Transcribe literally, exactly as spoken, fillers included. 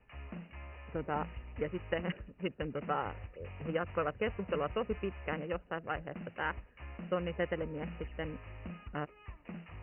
Tota, ja sitten, sitten tota, he jatkoivat keskustelua tosi pitkään ja jossain vaiheessa tämä Tonni Setelimies sitten äh,